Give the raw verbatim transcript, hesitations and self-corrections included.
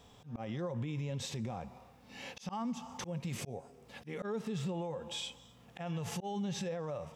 by your obedience to God. Psalms twenty-four. The earth is the Lord's, and the fullness thereof,